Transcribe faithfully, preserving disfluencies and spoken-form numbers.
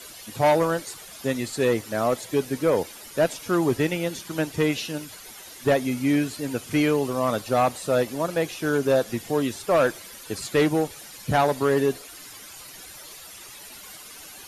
tolerance, then you say, now it's good to go. That's true with any instrumentation that you use in the field or on a job site. You want to make sure that before you start, it's stable, calibrated,